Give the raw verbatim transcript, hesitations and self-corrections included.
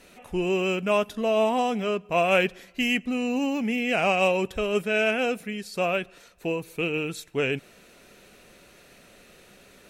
Could not long abide, he blew me out of every side, for first when